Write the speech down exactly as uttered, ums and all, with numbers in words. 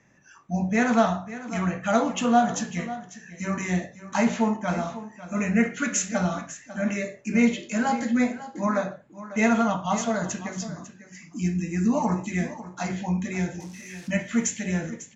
உன் பேரை தான் என்னுடைய கடவுச்சொல்லா வச்சிருக்கேன். என்னுடைய ஐபோனுக்காக தான், என்னுடைய நெட்ஃபிளிக்ஸ்க்காக தான், என்னுடைய இமேஜ் எல்லாத்துக்குமே உன்னோட பேரை தான் நான் பாஸ்வேர்டை வச்சிருக்கேன்னு சொன்னேன். இந்த எதுவும் அவளுக்கு தெரியாது. ஐபோன் தெரியாது, நெட்ஃபிளிக்ஸ் தெரியாது,